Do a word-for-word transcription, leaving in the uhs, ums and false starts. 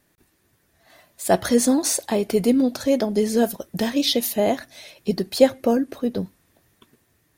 Sa présence a été démontrée dans des œuvres d'Ary Scheffer et de Pierre-Paul Prud'hon.